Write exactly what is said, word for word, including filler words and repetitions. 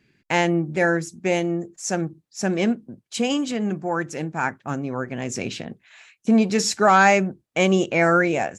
And there's been some, some im- change in the board's impact on the organization. Can you describe any areas